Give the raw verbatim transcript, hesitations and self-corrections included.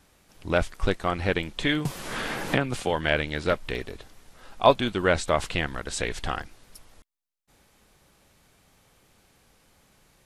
Left-click on Heading two, and the formatting is updated. I'll do the rest off camera to save time.